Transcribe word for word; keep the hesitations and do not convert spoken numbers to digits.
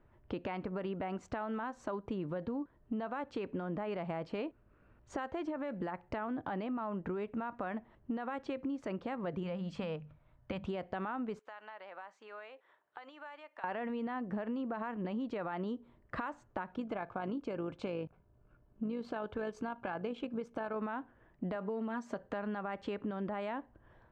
કે કેન્ટરબરી બેંક્સટાઉનમાં સૌથી વધુ નવા ચેપ નોંધાઈ રહ્યા છે. સાથે જ હવે બ્લેકટાઉન અને માઉન્ટ ડ્રુઇટમાં પણ નવા ચેપની સંખ્યા વધી રહી છે. તેથી આ તમામ વિસ્તારના રહેવાસીઓએ અનિવાર્ય કારણ વિના ઘરની બહાર નહીં જવાની ખાસ તાકીદ રાખવાની જરૂર છે. ન્યૂ સાઉથ વેલ્સના પ્રાદેશિક વિસ્તારોમાં ડબોમાં સત્તર નવા ચેપ નોંધાયા.